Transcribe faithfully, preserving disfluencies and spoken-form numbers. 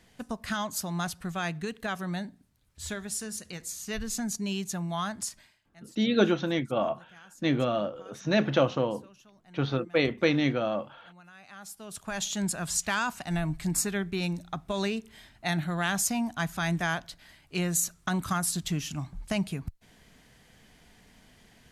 Municipal council must provide good government services its citizens' needs and wants. 第一个就是那个那个 Snape 教授，就是被被那个。And when I ask those questions of staff and am considered being a bully and harassing, I find that is unconstitutional. Thank you.